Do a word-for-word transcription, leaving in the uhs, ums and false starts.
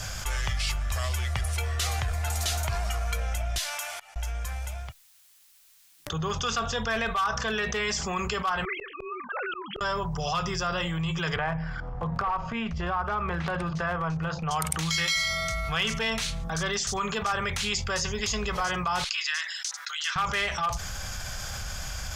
तो दोस्तों सबसे पहले बात कर लेते हैं इस फ़ोन के बारे में। तो है वो बहुत ही ज़्यादा यूनिक लग रहा है और काफ़ी ज़्यादा मिलता जुलता है वन प्लस नॉट टू से। वहीं पे अगर इस फ़ोन के बारे में की स्पेसिफिकेशन के बारे में बात की जाए तो यहाँ पे आप